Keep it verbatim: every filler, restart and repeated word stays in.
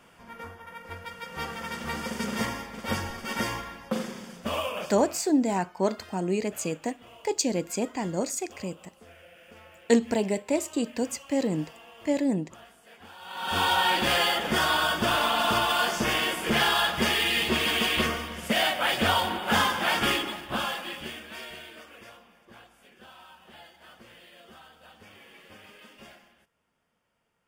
Toți sunt de acord cu a lui rețetă, căci e rețeta lor secretă. Îl pregătesc ei toți pe rând, pe rând.